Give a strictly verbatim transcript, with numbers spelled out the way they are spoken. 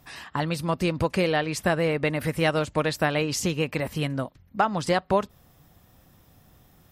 al mismo tiempo que la lista de beneficiados por esta ley sigue creciendo. Vamos ya por